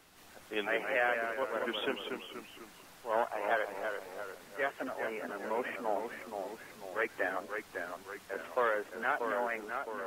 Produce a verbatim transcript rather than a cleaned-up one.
In I had, what were your symptoms? Well, I had, I had, I had definitely an emotional, emotional breakdown, breakdown, breakdown. As far as not knowing, not knowing.